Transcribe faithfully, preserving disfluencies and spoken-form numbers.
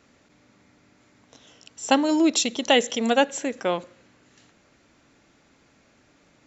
самый лучший китайский мотоцикл